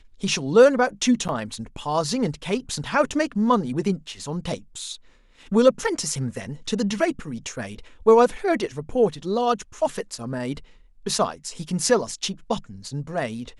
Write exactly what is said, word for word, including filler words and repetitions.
He shall learn about two times and parsing and capes and how to make money with inches on tapes. We'll apprentice him then to the drapery trade, where I've heard it reported large profits are made. Besides, he can sell us cheap buttons and braid.